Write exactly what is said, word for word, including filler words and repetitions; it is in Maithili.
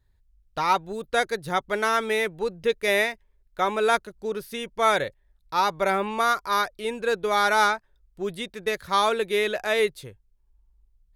ताबूतक झँपनामे बुद्धकेँ कमलक कुरसीपर आ ब्रह्मा आ इन्द्र द्वारा पूजित देखाओल गेल अछि।